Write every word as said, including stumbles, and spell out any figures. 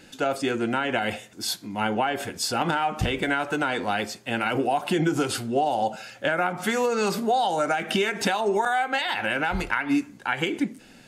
Stuff the other night, I my wife had somehow taken out the night lights, and I walk into this wall, and I'm feeling this wall, and I can't tell where I'm at. And I mean, I mean, I hate to